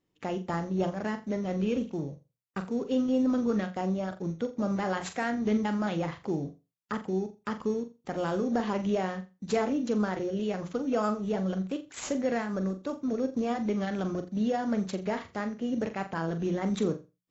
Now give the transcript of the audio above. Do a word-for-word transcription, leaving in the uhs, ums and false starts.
kaitan yang erat dengan diriku. Aku ingin menggunakannya untuk membalaskan dendam ayahku. Aku, aku, terlalu bahagia." Jari jemari Liang Fuyong yang lentik segera menutup mulutnya dengan lembut. Dia mencegah Tan Ki berkata lebih lanjut.